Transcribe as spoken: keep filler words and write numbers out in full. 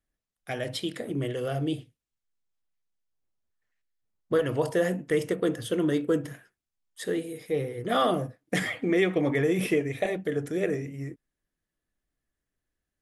a la chica y me lo da a mí. Bueno, vos te, das- te diste cuenta, yo no me di cuenta. Yo dije, no, medio como que le dije, dejá de pelotudear. Y